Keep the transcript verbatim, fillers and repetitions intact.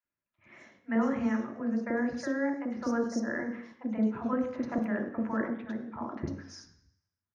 Milham was a barrister and solicitor and a public defender before entering politics.